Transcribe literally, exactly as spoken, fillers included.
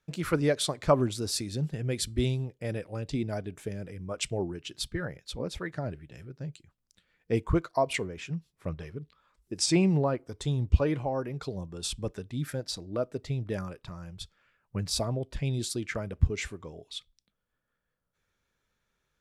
Thank you for the excellent coverage this season. It makes being an Atlanta United fan a much more rich experience. Well, that's very kind of you, David. Thank you. A quick observation from David. It seemed like the team played hard in Columbus, but the defense let the team down at times when simultaneously trying to push for goals.